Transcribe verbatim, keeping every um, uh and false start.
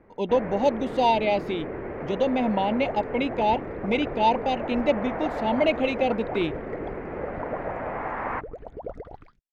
ਉਦੋਂ ਬਹੁਤ ਗੁੱਸਾ ਆ ਰਿਹਾ ਸੀ ਜਦੋਂ ਮਹਿਮਾਨ ਨੇ ਆਪਣੀ ਕਾਰ ਮੇਰੀ ਕਾਰ ਪਾਰਕਿੰਗ ਦੇ ਬਿਲਕੁਲ ਸਾਹਮਣੇ ਖੜੀ ਕਰ ਦਿੱਤੀ।